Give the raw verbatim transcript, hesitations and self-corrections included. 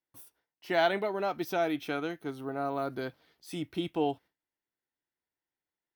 chatting, but we're not beside each other because we're not allowed to see people